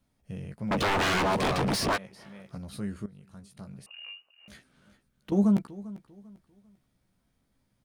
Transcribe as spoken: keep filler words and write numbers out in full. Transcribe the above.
えー、この動画を見ててですね、あのそういう風に感じたんです。動画の動画の動画の動画の